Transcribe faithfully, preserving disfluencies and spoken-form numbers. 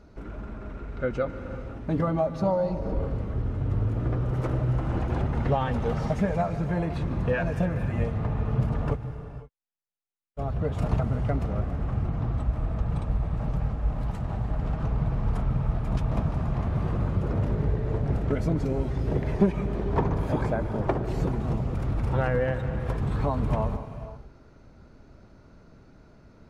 Go, John. Thank you very much. Sorry. Blind us. That's it, that was the village. Yeah. Entertainment for you. Last Christmas, come to the camper. Britain's all. Fuck that. I know, yeah. Can't park.